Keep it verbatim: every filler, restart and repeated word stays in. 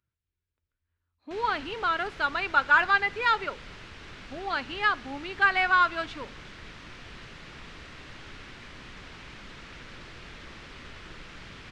હું અહીં મારો સમય બગાડવા નથી આવ્યો. હું અહીં આ ભૂમિકા લેવા આવ્યો છું.